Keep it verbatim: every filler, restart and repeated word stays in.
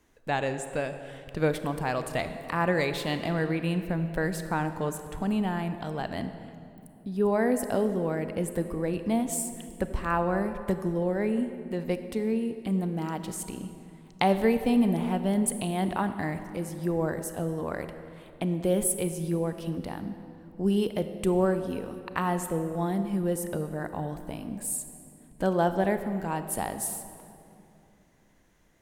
That is the devotional title today, Adoration, and we're reading from First Chronicles twenty-nine eleven. Yours, O Lord, is the greatness, the power, the glory, the victory, and the majesty. Everything in the heavens and on earth is yours, O Lord, and this is your kingdom. We adore you as the one who is over all things. The love letter from God says,